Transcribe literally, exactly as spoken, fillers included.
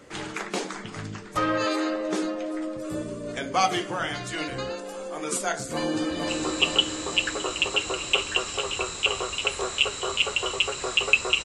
And Bobby Brown Junior on the saxophone.